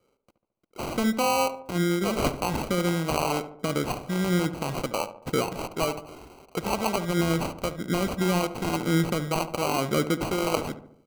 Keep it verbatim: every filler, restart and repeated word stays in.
simple and not frustrating at all, but extremely possible, too. Like, it's not one of the most, but most V I P inside background, like, it's, uh,